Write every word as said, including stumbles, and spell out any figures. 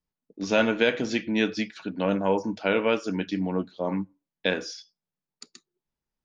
Seine Werke signiert Siegfried Neuenhausen teilweise mit dem Monogramm „S.